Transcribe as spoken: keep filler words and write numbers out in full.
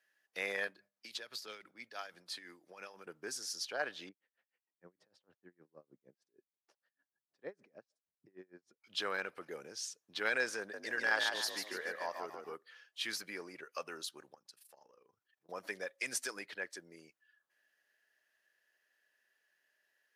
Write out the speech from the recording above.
And each episode, we dive into one element of business and strategy, and we test our theory of love against it. Today's guest is Joanna Pagonis. Joanna is an, an international, international speaker, speaker and author of the book, Choose to Be a Leader Others Would Want to Follow. One thing that instantly connected me